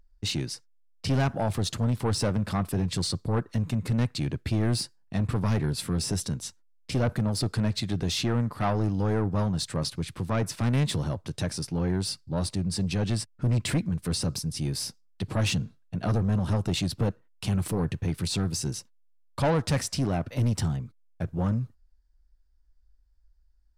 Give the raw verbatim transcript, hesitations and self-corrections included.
issues. T LAP offers twenty-four seven confidential support and can connect you to peers and providers for assistance. T LAP can also connect you to the Sheeran Crowley Lawyer Wellness Trust, which provides financial help to Texas lawyers, law students, and judges who need treatment for substance use, depression, and other mental health issues but can't afford to pay for services. Call or text T LAP anytime at one